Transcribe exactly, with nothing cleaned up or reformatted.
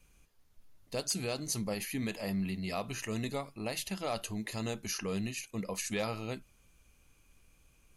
Dazu werden zum Beispiel mit einem Linearbeschleuniger leichtere Atomkerne beschleunigt und auf schwerere